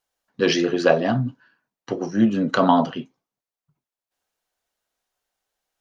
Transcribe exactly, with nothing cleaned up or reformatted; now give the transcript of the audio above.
de Jérusalem, pourvu d'une commanderie.